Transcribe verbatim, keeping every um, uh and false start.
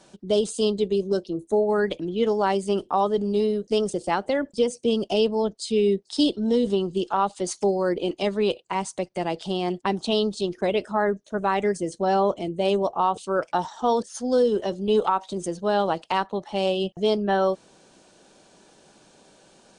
They seem to be looking forward and utilizing all the new things that's out there, just being able to keep moving the office forward in every aspect that I can. I'm changing credit card providers as well, and they will offer a whole slew of new options as well, like Apple Pay, Venmo.